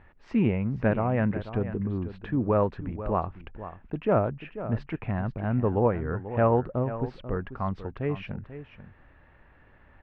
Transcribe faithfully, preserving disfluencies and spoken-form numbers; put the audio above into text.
Seeing that I understood the moves too well to be bluffed, the judge, Mister Camp, and the lawyer held a whispered consultation.